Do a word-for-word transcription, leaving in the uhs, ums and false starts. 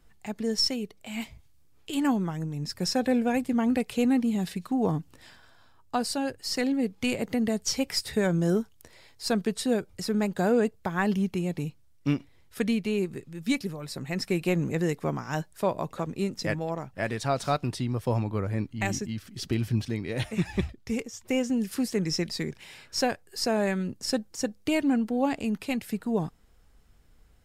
er blevet set af enormt mange mennesker. Så er der rigtig mange, der kender de her figurer. Og så selve det, at den der tekst hører med, som betyder, altså man gør jo ikke bare lige det og det. Mm. Fordi det er virkelig voldsomt. Han skal igennem, jeg ved ikke hvor meget, for at komme ind til ja, morder. Ja, det tager tretten timer for ham at gå derhen i, altså, i, i spilfilmslængde. Ja. det, det er sådan fuldstændig sindssygt. Så, så, øhm, så, så det, at man bruger en kendt figur,